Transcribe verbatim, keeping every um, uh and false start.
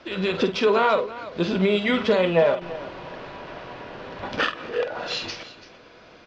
To, to chill out. This is me and you time now. Yeah, she's